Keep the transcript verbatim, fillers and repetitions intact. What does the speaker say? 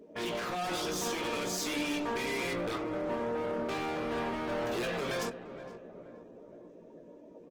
Ich crache sur si et